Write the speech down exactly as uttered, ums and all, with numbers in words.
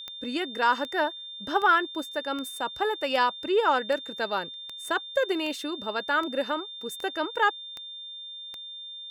प्रियग्राहक, भवान् पुस्तकं सफलतया प्रिआर्डर् कृतवान्, सप्त दिनेषु भवतां गृहं पुस्तकं प्राप्स्यति।